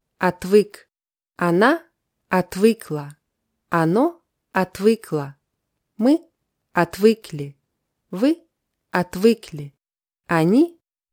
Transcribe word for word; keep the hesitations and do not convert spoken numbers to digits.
отвык. Она отвыкла. Оно отвыкло. Мы отвыкли. Вы отвыкли. Они